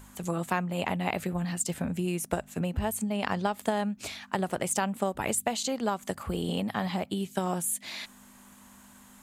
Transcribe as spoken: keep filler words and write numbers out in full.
the royal family. I know everyone has different views, but for me personally, I love them. I love what they stand for, but I especially love the Queen and her ethos.